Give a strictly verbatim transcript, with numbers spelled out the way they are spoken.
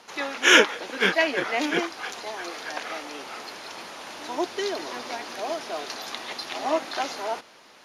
就是我不知道有呢。这样子在那里。触ってよ。そうそう。触った触った。